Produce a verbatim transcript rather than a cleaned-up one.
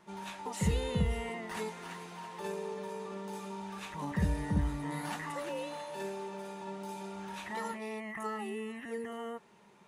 誰かいるの